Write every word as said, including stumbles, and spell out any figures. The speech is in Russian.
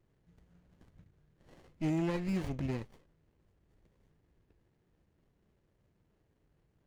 Я ненавижу, блядь.